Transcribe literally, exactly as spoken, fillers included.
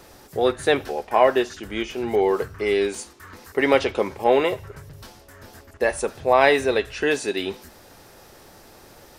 Well, it's simple. A power distribution board is pretty much a component that supplies electricity